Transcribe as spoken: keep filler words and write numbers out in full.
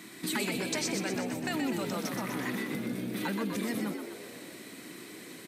a jednocześnie będą w pełni wodoodporne. Albo drewno